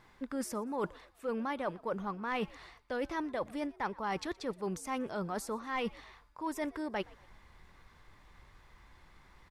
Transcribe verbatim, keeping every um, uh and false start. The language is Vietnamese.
cư số một, phường Mai Động, quận Hoàng Mai, tới thăm động viên tặng quà chốt trực vùng xanh ở ngõ số hai, khu dân cư Bạch